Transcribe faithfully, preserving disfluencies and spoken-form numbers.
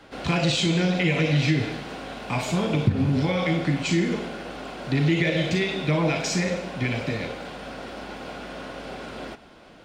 traditionnels et religieux, afin de promouvoir une culture de l'égalité dans l'accès de la terre.